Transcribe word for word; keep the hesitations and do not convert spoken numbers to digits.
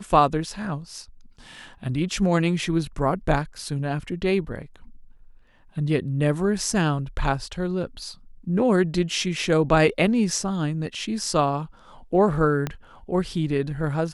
father's house, and each morning she was brought back soon after daybreak. And yet never a sound passed her lips, nor did she show by any sign that she saw or heard or heeded her husband.